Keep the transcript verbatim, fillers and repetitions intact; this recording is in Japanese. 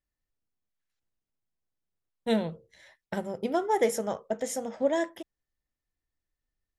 うん。あの、今までその、私そのホラー系